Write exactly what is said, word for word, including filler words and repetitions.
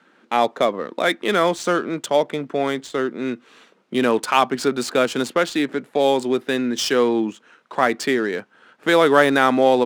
I'll cover. Like, you know, certain talking points, certain, you know, topics of discussion, especially if it falls within the show's criteria. I feel like right now I'm all